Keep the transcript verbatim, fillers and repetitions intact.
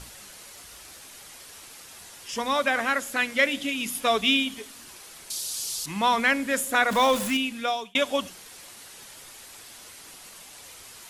شما در هر سنگری که ایستادید مانند سربازی لایق و